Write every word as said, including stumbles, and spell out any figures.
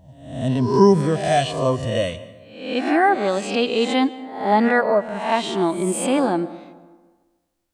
and improve your cash flow today. If you're a real estate agent, lender, or professional in Salem,